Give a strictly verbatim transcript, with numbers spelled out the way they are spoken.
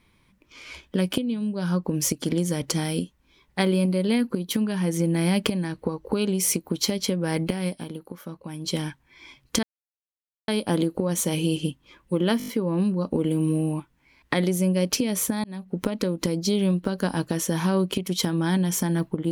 Lakini mbwa hakumsikiliza tai. Aliendelea kuichunga hazina yake na kwa kweli siku chache baadaye alikufa kwa njaa. Tai alikuwa sahihi. Ulafi wa mbwa ulimuua. Alizingatia sana kupata utajiri mpaka akasahau kitu cha maana sana kuliko